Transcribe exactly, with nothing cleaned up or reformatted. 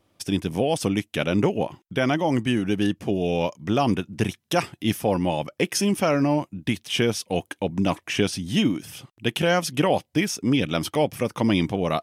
det inte var så lyckad ändå. Denna gång bjuder vi på blanddricka i form av Ex-Inferno, Ditches och Obnoxious Youth. Det krävs gratis medlemskap för att komma in på våra